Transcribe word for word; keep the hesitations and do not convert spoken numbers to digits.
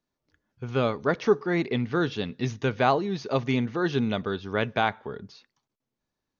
The retrograde inversion is the values of the inversion numbers read backwards.